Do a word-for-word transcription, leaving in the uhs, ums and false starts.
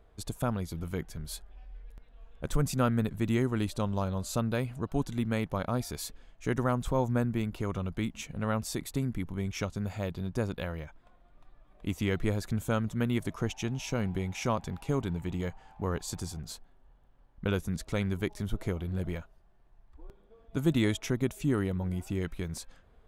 to families of the victims. A twenty-nine minute video released online on Sunday, reportedly made by ISIS, showed around twelve men being killed on a beach and around sixteen people being shot in the head in a desert area. Ethiopia has confirmed many of the Christians shown being shot and killed in the video were its citizens. Militants claim the victims were killed in Libya. The videos triggered fury among Ethiopians.